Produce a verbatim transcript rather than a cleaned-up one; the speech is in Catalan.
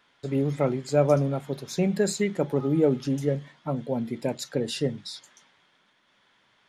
Els vius realitzaven una fotosíntesi que produïa oxigen en quantitats creixents.